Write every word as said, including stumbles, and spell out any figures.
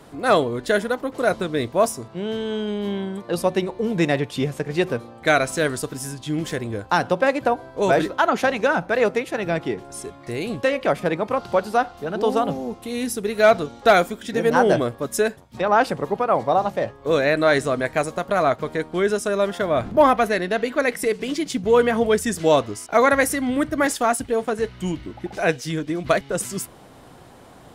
Não, eu te ajudo a procurar também, posso? Hum... Eu só tenho um D N A de Uchiha, você acredita? Cara, serve, eu só preciso de um Sharingan. Ah, então pega então. Oh, Vai... Ah, não, Sharingan. Pera aí, eu tenho Sharingan aqui. Você tem? Tem aqui, ó. Sharingan pronto, pode usar. Eu não tô oh, usando. Que isso, obrigado. Tá, eu fico te devendo uma, pode ser? Relaxa, preocupa não. Vai lá na fé. Ô, oh, é nóis, ó. Minha casa tá pra lá. Qualquer coisa é só ir lá me chamar. Bom, rapaziada, ainda bem que o Alex é bem gente boa e me arrumou esses modos. Agora vai ser muito mais fácil pra eu fazer tudo. Tadinho, eu dei um baita susto.